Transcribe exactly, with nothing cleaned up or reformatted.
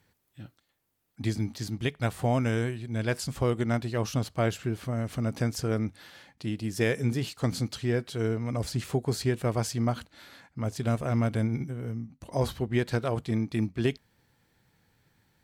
Ja. Diesen, diesen Blick nach vorne, in der letzten Folge nannte ich auch schon das Beispiel von, von einer Tänzerin, die, die sehr in sich konzentriert äh, und auf sich fokussiert war, was sie macht. Als sie dann auf einmal dann äh, ausprobiert hat, auch den, den Blick